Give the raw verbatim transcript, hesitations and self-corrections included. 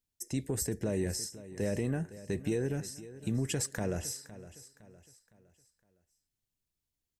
tipos de playas, de arena, de piedras y muchas calas.